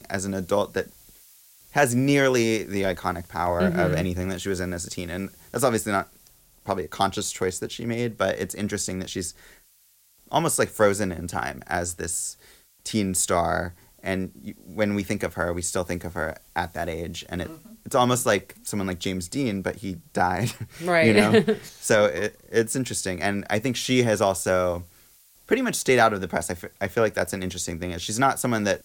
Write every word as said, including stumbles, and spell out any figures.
as an adult that has nearly the iconic power mm-hmm. of anything that she was in as a teen. And that's obviously not probably a conscious choice that she made, but it's interesting that she's almost like frozen in time as this teen star. And you, when we think of her, we still think of her at that age. And it mm-hmm. it's almost like someone like James Dean, but he died. Right. You know? So it, it's interesting. And I think she has also pretty much stayed out of the press. I, f- I feel like that's an interesting thing. She's not someone that